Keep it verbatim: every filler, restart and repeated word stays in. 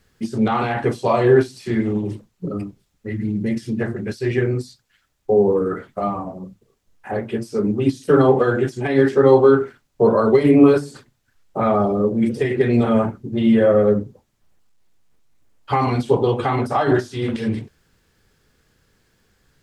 some non-active flyers to uh, maybe make some different decisions, or um, get some lease turnover, get some hangar turnover for our waiting list. Uh, we've taken uh, the uh, comments, what little comments I received, and